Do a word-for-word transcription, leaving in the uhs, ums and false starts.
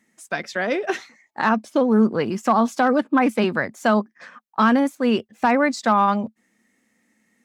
aspects, right? Absolutely. So I'll start with my favorite. So honestly, Thyroid Strong